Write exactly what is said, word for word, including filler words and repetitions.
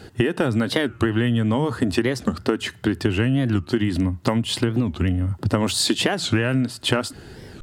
И это означает появление новых интересных точек притяжения для туризма, в том числе внутреннего. Потому что сейчас реальность часто